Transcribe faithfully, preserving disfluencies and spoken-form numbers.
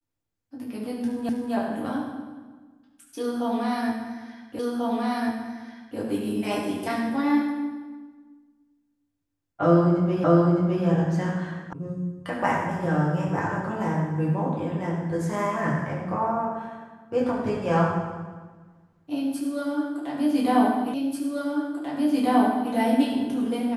có thể kiếm thêm thu nhập thu nhập nữa. Chứ không à, chứ không à, kiểu tình hình này thì căng quá. Ừ thì bây ừ thì bây giờ làm sao? Ừm, các bạn bây giờ nghe bảo là có làm remote vậy, làm từ xa à? Em có biết thông tin gì không? Em chưa có đã biết gì đâu, em chưa có đã biết gì đâu. Thì đấy mình cũng thử lên